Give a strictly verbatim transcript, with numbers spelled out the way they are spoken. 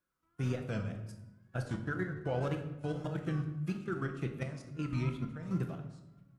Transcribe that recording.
The F M X, a superior quality, full-motion, feature-rich advanced aviation training device,